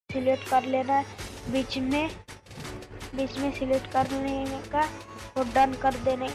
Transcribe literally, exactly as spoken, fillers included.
select कर लेना है, बीच में बीच में सिलेक्ट कर लेने का और डन कर देने